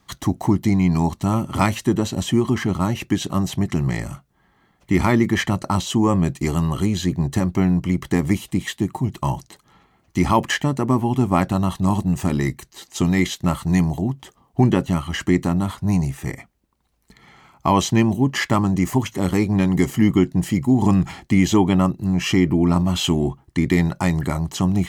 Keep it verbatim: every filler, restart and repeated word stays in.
Tukulti-Ninurta reichte das assyrische Reich bis ans Mittelmeer. Die heilige Stadt Assur mit ihren riesigen Tempeln blieb der wichtigste Kultort. Die Hauptstadt aber wurde weiter nach Norden verlegt, zunächst nach Nimrud, hundert Jahre später nach Ninive. Aus Nimrud stammen die furchterregenden geflügelten Figuren, die sogenannten Shedu Lamassu, die den Eingang zum